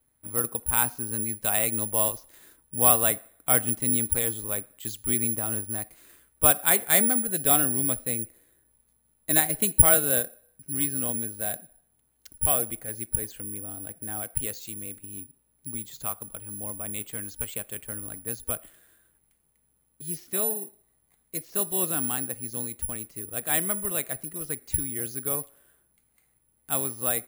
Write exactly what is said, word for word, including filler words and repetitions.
vertical passes and these diagonal balls, while like Argentinian players were like just breathing down his neck. But I, I remember the Donnarumma thing, and I think part of the reason um, is that probably because he plays for Milan. Like now at P S G, maybe he, we just talk about him more by nature, and especially after a tournament like this. But he's still, it still blows my mind that he's only twenty-two. Like I remember, like I think it was like two years ago, I was like,